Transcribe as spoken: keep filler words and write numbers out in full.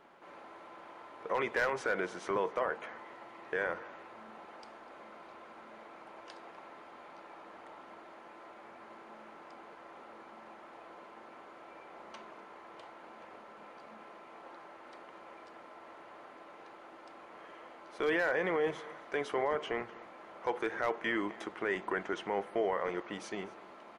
The only downside is it's a little dark. Yeah. So yeah, anyways, thanks for watching. Hope to help you to play Gran Turismo four on your P C.